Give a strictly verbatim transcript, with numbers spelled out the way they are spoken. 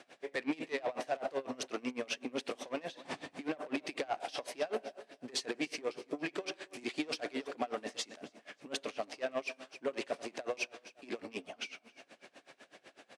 que permite avanzar a todos nuestros niños y nuestros jóvenes, y una política social de servicios públicos dirigidos a aquellos que más lo necesitan, nuestros ancianos, los discapacitados y los niños.